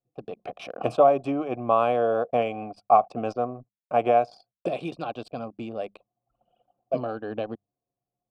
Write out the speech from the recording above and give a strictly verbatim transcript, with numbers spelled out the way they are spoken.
the big picture. And so I do admire Aang's optimism, I guess. That he's not just going to be, like, like, murdered every